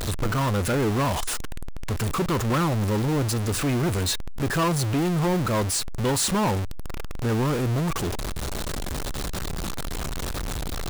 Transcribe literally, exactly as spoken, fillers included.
was Morgana very wroth, but they could not whelm the lords of the three rivers, because, being home gods, though small, they were immortal.